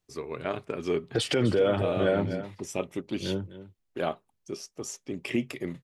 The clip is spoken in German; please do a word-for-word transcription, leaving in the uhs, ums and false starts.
So, ja. Also Das das stimmt, stimmt, ja. da, Ja, ähm, ja, das hat wirklich, ja. ja, das, das, den Krieg im